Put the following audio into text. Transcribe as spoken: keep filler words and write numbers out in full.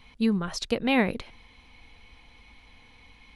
You must get married.